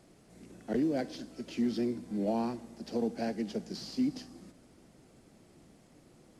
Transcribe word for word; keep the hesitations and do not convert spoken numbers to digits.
Are you actually accusing moi, the total package, of deceit?